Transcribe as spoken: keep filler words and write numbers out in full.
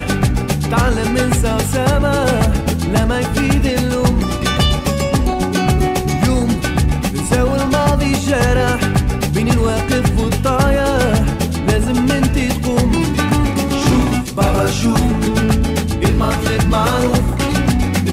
تعلم من سما لما يفيد اللوم. اليوم بنساوي الماضي جرح بين الواقف والطايح، لازم انتي تقوم. شوف بابا شوف المطلب معروف،